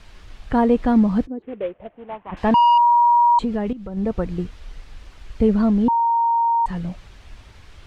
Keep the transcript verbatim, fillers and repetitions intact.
काल एका महत्त्वाच्या बैठकीला जाताना गाडी बंद पडली तेव्हा मी झालो.